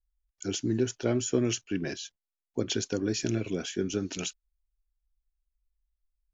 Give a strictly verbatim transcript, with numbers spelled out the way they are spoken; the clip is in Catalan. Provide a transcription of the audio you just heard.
Els millors trams són els primers, quan s'estableixen les relacions entre els personatges.